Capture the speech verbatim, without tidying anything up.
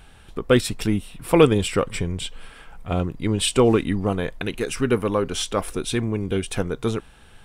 But basically, follow the instructions. Um, you install it, you run it, and it gets rid of a load of stuff that's in Windows ten that doesn't